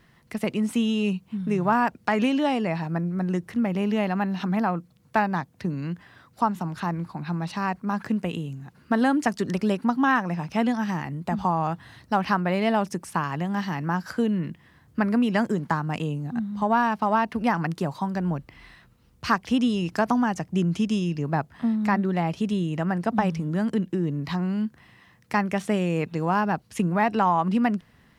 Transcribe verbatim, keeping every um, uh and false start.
เกษตรอินทรีย์หรือว่าไปเรื่อยๆเลยค่ะมันมันลึกขึ้นไปเรื่อยๆแล้วมันทำให้เราตระหนักถึงความสำคัญของธรรมชาติมากขึ้นไปเองอะมันเริ่มจากจุดเล็กๆมากๆเลยค่ะแค่เรื่องอาหารแต่พอเราทำไปเรื่อยๆเราศึกษาเรื่องอาหารมากขึ้นมันก็มีเรื่องอื่นตามมาเองอะเพราะว่าเพราะว่าทุกอย่างมันเกี่ยวข้องกันหมดผักที่ดีก็ต้องมาจากดินที่ดีหรือแบบการดูแลที่ดีแล้วมันก็ไปถึงเรื่องอื่นๆทั้งการเกษตรหรือว่าแบบสิ่งแวดล้อมที่มัน